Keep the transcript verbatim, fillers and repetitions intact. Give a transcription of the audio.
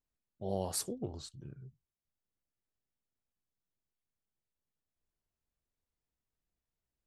ああ、そうなんですね。